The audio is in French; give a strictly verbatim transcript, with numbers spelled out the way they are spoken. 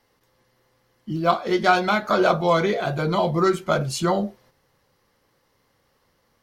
Il a également collaboré à de nombreuses parutions.